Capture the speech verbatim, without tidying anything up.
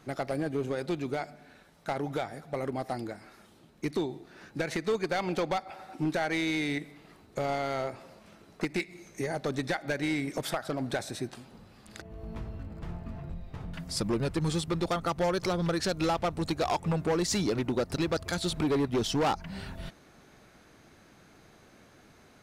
Nah katanya Joshua itu juga karuga, ya, kepala rumah tangga. Itu dari situ kita mencoba mencari uh, titik ya atau jejak dari obstruction of justice itu. Sebelumnya tim khusus bentukan Kapolri telah memeriksa delapan puluh tiga oknum polisi yang diduga terlibat kasus Brigadir Joshua.